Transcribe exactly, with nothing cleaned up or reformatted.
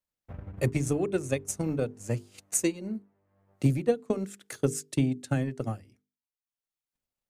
Episode sechshundertsechzehn Die Wiederkunft Christi Teil drei